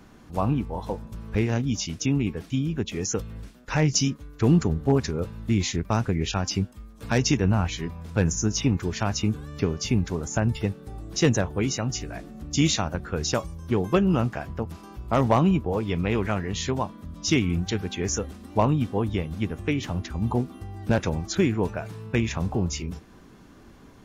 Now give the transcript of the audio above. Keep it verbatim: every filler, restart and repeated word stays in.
王一博后，陪他一起经历的第一个角色，开机种种波折，历时八个月杀青。还记得那时粉丝庆祝杀青就庆祝了三天，现在回想起来，极傻的可笑又温暖感动。而王一博也没有让人失望，谢允这个角色，王一博演绎的非常成功，那种脆弱感非常共情。